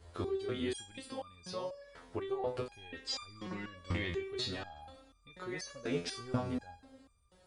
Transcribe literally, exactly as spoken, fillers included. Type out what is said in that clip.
그거죠. 예수 그리스도 안에서 우리가 어떻게 자유를 누려야 될 것이냐, 그게 상당히 중요합니다.